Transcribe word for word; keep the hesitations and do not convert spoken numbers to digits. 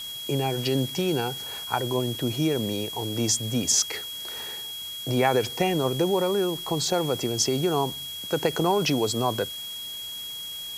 in Argentina are going to hear me on this disc. The other tenor, they were a little conservative and say, you know, the technology was not that